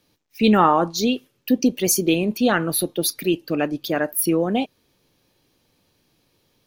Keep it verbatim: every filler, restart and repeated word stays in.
Fino a oggi, tutti i presidenti hanno sottoscritto la dichiarazione